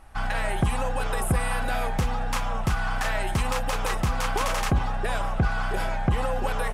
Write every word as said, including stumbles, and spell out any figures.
Hey, you know what they saying though? Hey, you know what they, woo, yeah, yeah, you know what they